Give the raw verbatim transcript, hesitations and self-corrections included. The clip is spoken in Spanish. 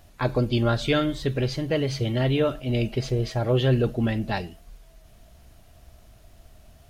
A continuación se presenta el escenario en el que se desarrolla el documental.